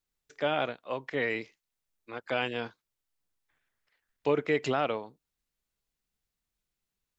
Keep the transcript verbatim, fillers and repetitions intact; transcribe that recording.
Cara, ok, una caña. Porque claro,